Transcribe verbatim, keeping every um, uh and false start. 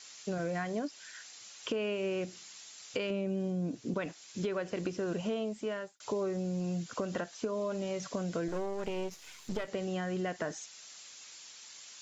nueve años, que eh, bueno, llegó al servicio de urgencias con contracciones, con dolores, ya tenía dilatación